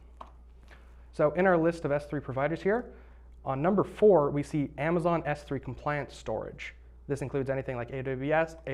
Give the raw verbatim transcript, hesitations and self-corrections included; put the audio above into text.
So in our list of S three providers here, on number four, we see Amazon S three compliant storage. This includes anything like A W S,